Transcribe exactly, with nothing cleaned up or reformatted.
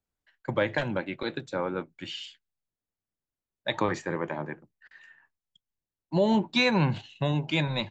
Kebaikan bagiku itu jauh lebih egois daripada hal itu. Mungkin, mungkin nih.